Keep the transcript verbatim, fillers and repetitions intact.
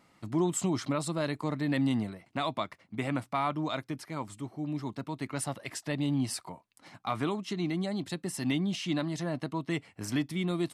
V budoucnu už mrazové rekordy neměnily. Naopak, během vpádů arktického vzduchu můžou teploty klesat extrémně nízko. A vyloučený není ani přepis nejnižší naměřené teploty z Litvinovic